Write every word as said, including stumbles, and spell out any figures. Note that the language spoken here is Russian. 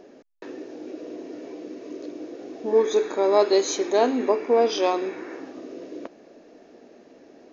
музыка лада седан баклажан